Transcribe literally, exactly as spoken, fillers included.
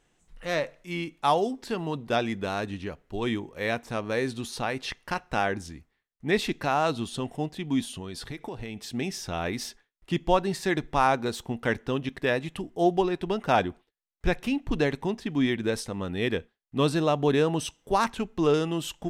É, e a outra modalidade de apoio é através do site Catarse. Neste caso, são contribuições recorrentes mensais que podem ser pagas com cartão de crédito ou boleto bancário. Para quem puder contribuir desta maneira, nós elaboramos quatro planos com